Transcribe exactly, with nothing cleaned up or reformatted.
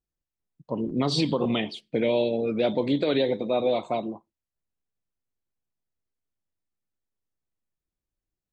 Por- no sé si por un mes, pero de a poquito habría que tratar de bajarlo.